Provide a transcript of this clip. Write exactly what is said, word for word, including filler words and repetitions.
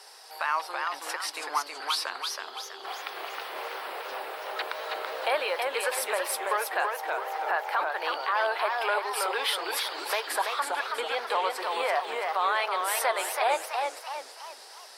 one thousand sixty-one percent. Elliot is a space broker. Her company, Arrowhead Global Solutions, makes one hundred million dollars a year buying and selling air